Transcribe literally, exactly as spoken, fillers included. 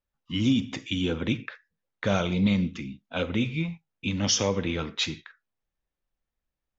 Llit i abric, que alimenti, abrigui i no sobri el xic.